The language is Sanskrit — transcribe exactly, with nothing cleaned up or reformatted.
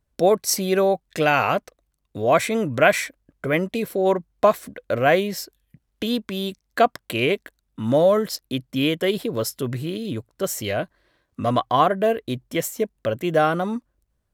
पोट्सीरो cloth washing brush twenty-four puffed rice T P cupcake moulds इत्येतैः वस्तुभिः युक्तस्य मम आर्डर् इत्यस्य प्रतिदानं